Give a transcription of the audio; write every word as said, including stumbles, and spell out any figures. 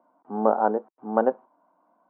menit